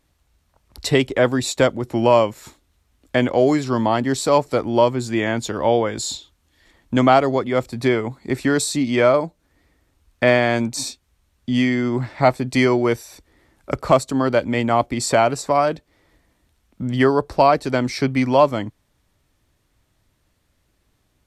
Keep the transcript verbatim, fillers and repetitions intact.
take every step with love. And always remind yourself that love is the answer, always. No matter what you have to do. If you're a C E O and you have to deal with a customer that may not be satisfied, your reply to them should be loving.